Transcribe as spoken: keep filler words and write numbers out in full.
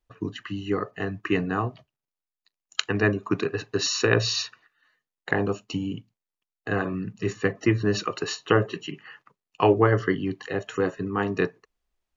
would be your end P and L, and then you could assess kind of the um, effectiveness of the strategy. However, you'd have to have in mind that